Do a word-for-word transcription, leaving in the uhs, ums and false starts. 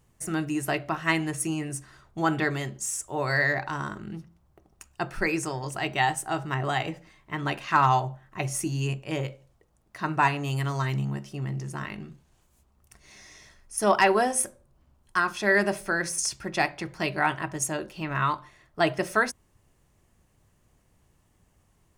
some of these like behind the scenes wonderments or um, appraisals, I guess, of my life and like how I see it combining and aligning with human design. So I was, after the first Project Your Playground episode came out, like the first